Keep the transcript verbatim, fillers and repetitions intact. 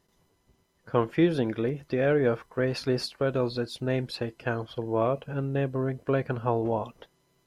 Confusingly, the area of Graiseley straddles its namesake council ward and neighbouring Blakenhall ward.